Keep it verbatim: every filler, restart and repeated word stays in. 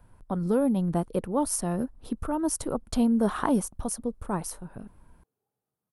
On learning that it was so, he promised to obtain the highest possible price for her.